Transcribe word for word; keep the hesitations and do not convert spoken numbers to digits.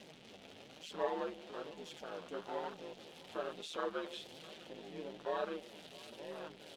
Slowly, let it just kind of drip on, kind of the cervix, and the human body, and